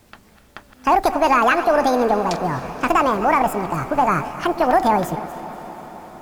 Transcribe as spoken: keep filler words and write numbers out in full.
자, 이렇게 구배가 양쪽으로 되어 있는 경우가 있고요. 자, 그 다음에 뭐라 그랬습니까? 구배가 한쪽으로 되어 있습니다.